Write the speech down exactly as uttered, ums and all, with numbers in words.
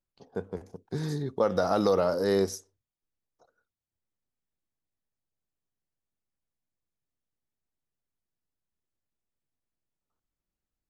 Guarda, allora, eh, s-